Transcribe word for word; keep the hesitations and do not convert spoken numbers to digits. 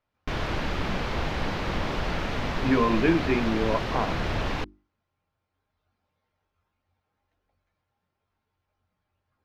You're losing your eye.